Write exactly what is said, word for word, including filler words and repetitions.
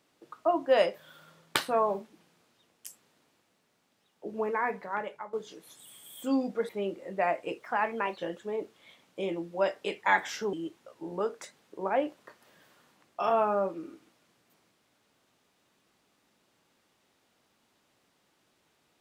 Oh, good. So, when I got it, I was just super thinking that it clouded my judgment in what it actually looked like. Um,